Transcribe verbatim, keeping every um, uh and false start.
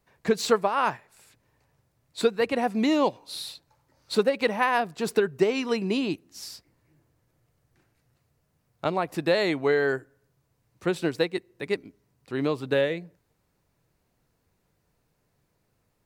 could survive, so that they could have meals, so they could have just their daily needs. Unlike today, where prisoners, they get they get three meals a day.